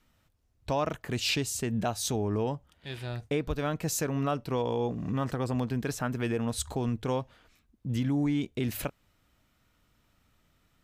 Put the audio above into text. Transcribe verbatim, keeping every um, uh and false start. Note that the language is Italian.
Thor crescesse da solo. Esatto. E poteva anche essere un altro, un'altra cosa molto interessante, vedere uno scontro di lui e il fratello